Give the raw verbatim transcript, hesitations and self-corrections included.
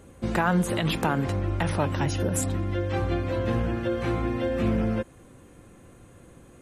ganz entspannt erfolgreich wirst.